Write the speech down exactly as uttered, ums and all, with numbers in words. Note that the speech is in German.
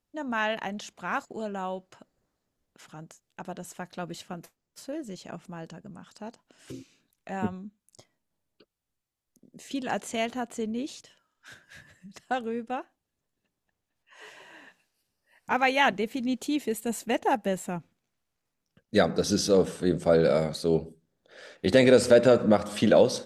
Ja, mal einen Sprachurlaub, Franz, aber das war, glaube ich, Französisch auf Malta gemacht hat. Ähm, Viel erzählt hat sie nicht darüber. Aber ja, definitiv ist das Wetter besser. Ja, das ist auf jeden Fall äh, so. Ich denke, das Wetter macht viel aus.